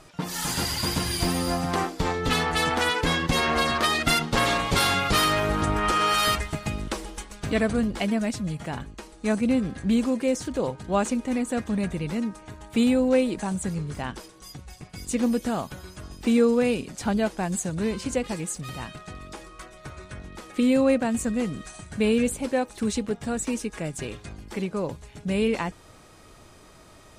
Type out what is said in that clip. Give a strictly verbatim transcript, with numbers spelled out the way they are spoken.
여러분 안녕하십니까? 여기는 미국의 수도 워싱턴에서 보내드리는 브이오에이 방송입니다. 지금부터 브이오에이 저녁 방송을 시작하겠습니다. 브이오에이 방송은 매일 새벽 두 시부터 세 시까지 그리고 매일 아침